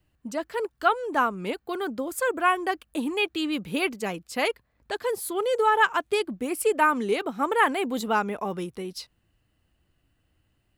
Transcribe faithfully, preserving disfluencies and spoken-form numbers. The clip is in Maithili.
जखन कम दाममे कोनो दोसर ब्रांडक एहने टीवी भेटि जाइत छैक तखन सोनी द्वारा एतेक बेसी दाम लेब हमरा नहि बुझबामे अबैत अछि।